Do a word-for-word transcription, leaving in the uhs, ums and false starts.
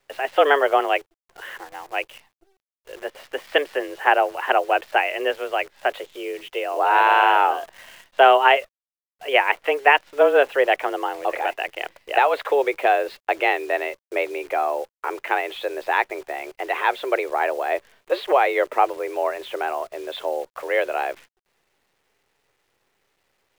I still remember going to, like, I don't know, like, the the Simpsons had a had a website, and this was, like, such a huge deal. Wow. Uh, so I, yeah, I think that's those are the three that come to mind when we okay. think about that camp. Yeah. That was cool because, again, then it made me go, I'm kind of interested in this acting thing, and to have somebody right away, this is why you're probably more instrumental in this whole career that I've